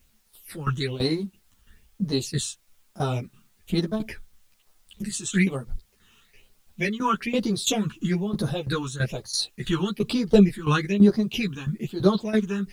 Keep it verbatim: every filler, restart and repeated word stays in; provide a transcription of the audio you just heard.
For delay, this is uh, feedback, this is reverb. When you are creating song, you want to have those effects. If you want to keep them, if you like them, you can keep them. If you don't like them,